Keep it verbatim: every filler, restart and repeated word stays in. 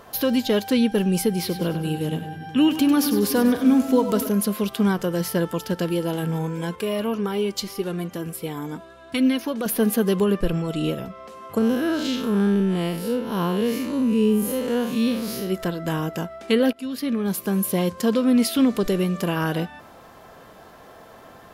Questo di certo gli permise di sopravvivere. L'ultima Susan non fu abbastanza fortunata da essere portata via dalla nonna, che era ormai eccessivamente anziana, e ne fu abbastanza debole per morire. Ritardata, e la chiuse in una stanzetta dove nessuno poteva entrare.